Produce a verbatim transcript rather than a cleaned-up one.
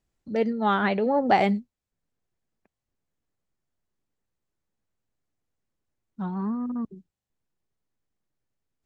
bên ngoài đúng không bạn? Ồ.